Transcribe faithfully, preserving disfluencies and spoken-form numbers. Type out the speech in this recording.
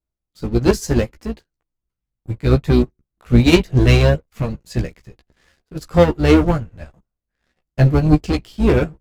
So with this selected, we go to create layer from selected. So it's called layer one now. And when we click here,